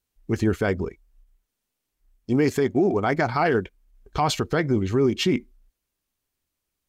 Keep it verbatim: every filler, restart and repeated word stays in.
with your Fegly. You may think, ooh, when I got hired, the cost for Fegly was really cheap.